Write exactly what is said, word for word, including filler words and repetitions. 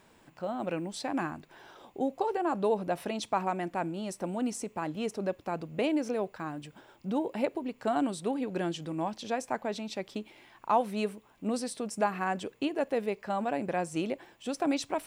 na Câmara, no Senado. O coordenador da Frente Parlamentar Mista, municipalista, o deputado Benes Leocádio, do Republicanos do Rio Grande do Norte, já está com a gente aqui ao vivo nos estúdios da rádio e da T V Câmara, em Brasília, justamente para